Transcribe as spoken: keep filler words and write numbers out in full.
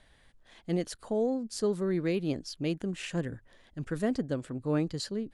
and its cold, silvery radiance made them shudder and prevented them from going to sleep.